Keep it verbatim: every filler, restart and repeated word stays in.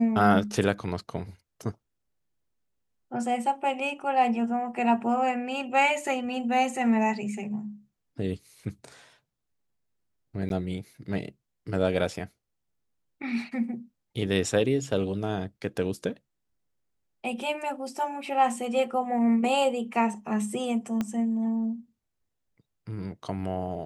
Ah, Mm, sí la conozco. o sea, esa película yo como que la puedo ver mil veces y mil veces me da risa igual. Sí. Bueno, a mí me, me da gracia. ¿Y de series alguna que te guste? Es que me gusta mucho la serie como médicas, así, entonces no. Mm, como